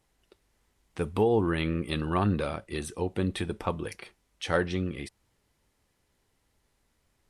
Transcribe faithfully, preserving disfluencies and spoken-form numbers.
The bull ring in Ronda is open to the public, charging a